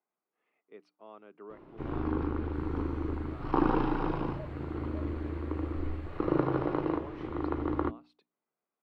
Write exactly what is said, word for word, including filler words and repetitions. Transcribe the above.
It's on a direct line.